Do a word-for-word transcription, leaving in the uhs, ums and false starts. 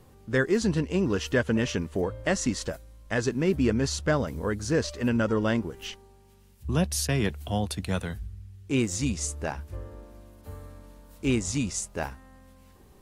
There isn't an English definition for existe, as it may be a misspelling or exist in another language. Let's say it all together. Esista. Esista.